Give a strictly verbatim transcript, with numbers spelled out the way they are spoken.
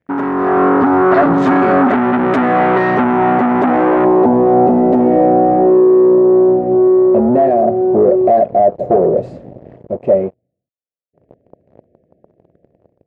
And now we're at our chorus, okay?